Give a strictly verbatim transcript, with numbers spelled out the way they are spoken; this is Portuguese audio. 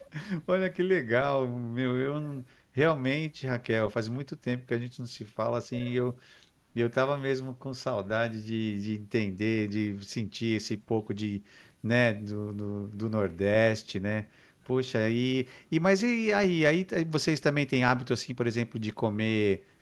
Olha que legal, meu. Eu não- realmente, Raquel, faz muito tempo que a gente não se fala assim. e Eu e eu estava mesmo com saudade de, de entender, de sentir esse pouco de, né, do, do, do Nordeste, né? Poxa, e, e mas e aí, aí t- vocês também têm hábito assim, por exemplo, de comer